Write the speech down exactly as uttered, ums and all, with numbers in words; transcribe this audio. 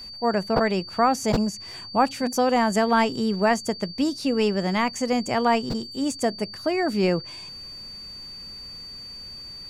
Port Authority crossings. Watch for slowdowns L I E west at the B Q E with an accident. L I E east at the Clearview.